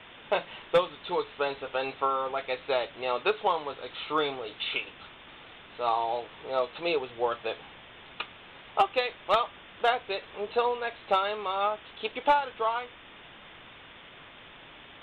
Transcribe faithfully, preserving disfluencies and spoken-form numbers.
those are too expensive, and for, like I said, you know, this one was extremely cheap. So, you know, to me it was worth it. Okay, well, that's it. Until next time, uh, keep your powder dry.